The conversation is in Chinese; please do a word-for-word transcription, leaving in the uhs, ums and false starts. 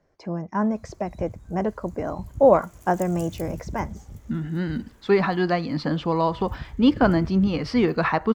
to an unexpected medical bill or other major expense。嗯哼，所以他就在延伸说咯，说你可能今天也是有一个还不